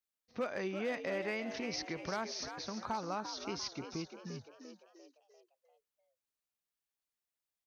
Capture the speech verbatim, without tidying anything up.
På øyet er det en fiskeplass som kalles Fiskepytten.